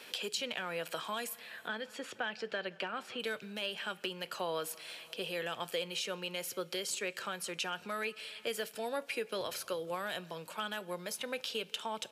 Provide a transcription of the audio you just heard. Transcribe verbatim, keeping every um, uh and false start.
kitchen area of the house, and it's suspected that a gas heater may have been the cause. Cahirla of the Innishowen Municipal District, Councillor Jack Murray, is a former pupil of Scolwara in Buncrana, where Mister McCabe taught